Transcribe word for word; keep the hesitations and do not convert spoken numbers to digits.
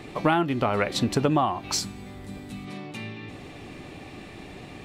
round in direction to the marks.